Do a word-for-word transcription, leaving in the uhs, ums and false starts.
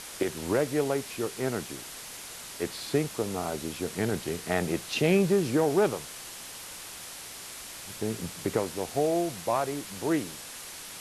It regulates your energy. It synchronizes your energy, and it changes your rhythm. Okay? Because the whole body breathes.